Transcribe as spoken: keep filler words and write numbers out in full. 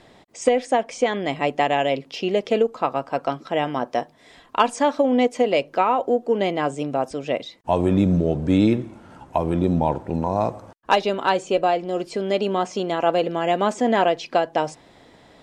Սերժ Սարգսյանն է հայտարարել չի լքելու քաղաքական խրամատը։ Արցախը ունեցել է կա ու կունենա զինված ուժեր։ Ավելի մոբիլ, ավելի մարտունակ։ Այժմ այս եւ այլ նորությունների մասին առավել մանրամասն առաջիկա տասը